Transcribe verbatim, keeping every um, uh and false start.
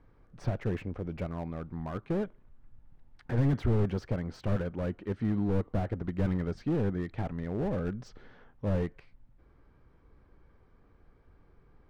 saturation for the general nerd market. I think it's really just getting started. Like, if you look back at the beginning of this year, the Academy Awards, like,